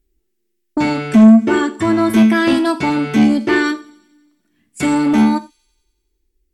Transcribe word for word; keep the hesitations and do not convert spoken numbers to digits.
僕はこの世界のコンピューター